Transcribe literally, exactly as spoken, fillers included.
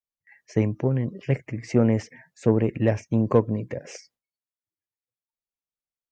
Se imponen restricciones sobre las incógnitas.